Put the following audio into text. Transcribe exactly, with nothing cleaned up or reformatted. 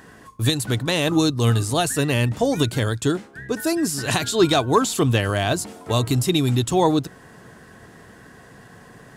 Vince McMahon would learn his lesson and pull the character, but things actually got worse from there as, while continuing to tour with